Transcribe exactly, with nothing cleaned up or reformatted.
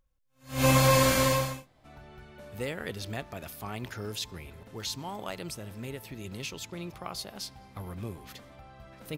There, it is met by the fine curve screen, where small items that have made it through the initial screening process are removed.